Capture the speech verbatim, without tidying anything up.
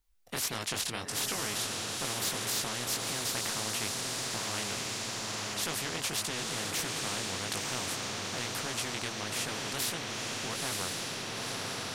It's not just about the stories, but also the science and psychology behind them. So if you're interested in true crime or mental health, I encourage you to give my show a listen wherever